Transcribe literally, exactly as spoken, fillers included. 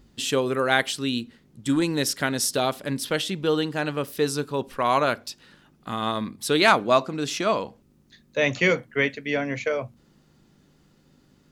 show that are actually doing this kind of stuff and especially building kind of a physical product. Um, so yeah, welcome to the show. Thank you. Great to be on your show.